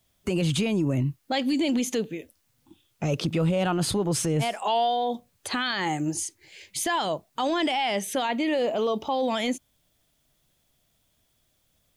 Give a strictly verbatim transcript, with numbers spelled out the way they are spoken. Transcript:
think it's genuine. Like we think we stupid. Hey, keep your head on the swivel, sis. At all times. So I wanted to ask, so I did a, a little poll on Instagram.